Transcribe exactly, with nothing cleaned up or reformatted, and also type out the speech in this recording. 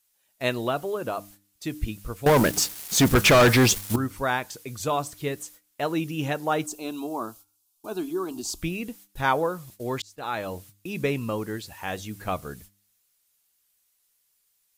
and level it up to peak performance. Superchargers, roof racks, exhaust kits, L E D headlights, and more. Whether you're into speed, power, or style, eBay Motors has you covered.